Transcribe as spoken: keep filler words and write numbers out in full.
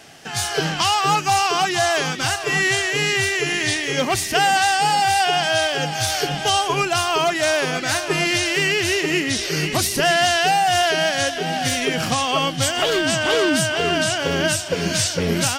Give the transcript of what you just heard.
آقای منی حسین مولای منی حسین میخوام